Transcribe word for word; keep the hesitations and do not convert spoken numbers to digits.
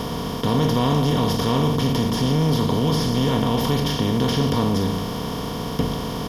Damit waren die Australopithecinen so groß wie ein aufrecht stehender Schimpanse.